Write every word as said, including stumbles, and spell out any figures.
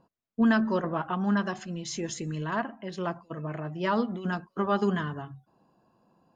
Una corba amb una definició similar és la corba radial d'una corba donada.